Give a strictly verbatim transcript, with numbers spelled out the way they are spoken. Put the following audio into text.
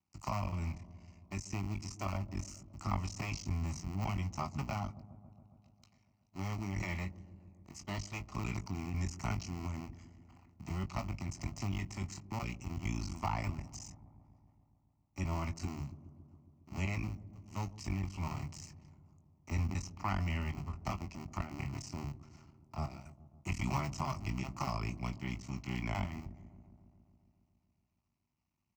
to call and, and see if we can start this conversation this morning talking about where we're headed, especially politically in this country when the Republicans continue to exploit and use violence in order to win votes and influence in this primary, Republican primary. So uh, if you want to talk, give me a call, eight one three, two three nine,